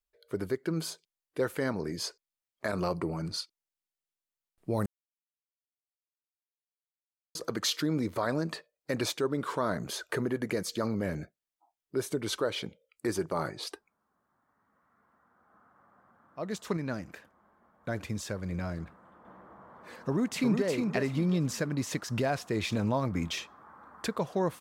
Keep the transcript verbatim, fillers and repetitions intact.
for the victims, their families, and loved ones. Warning of extremely violent and disturbing crimes committed against young men. Listener discretion is advised. August twenty-ninth, nineteen seventy-nine. A routine, a routine day, day at a Union seventy-six gas station in Long Beach took a horrifying